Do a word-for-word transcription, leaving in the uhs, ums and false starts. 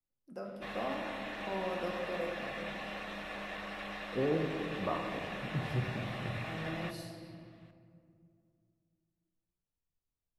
¿Donkey Kong o Doctor Eggman? El bajo. Vamos.